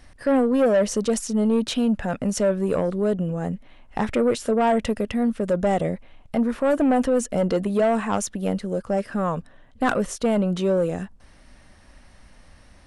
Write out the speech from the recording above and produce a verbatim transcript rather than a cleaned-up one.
Colonel Wheeler suggested a new chain pump instead of the old wooden one, after which the water took a turn for the better, and before the month was ended the yellow house began to look like home, notwithstanding Julia.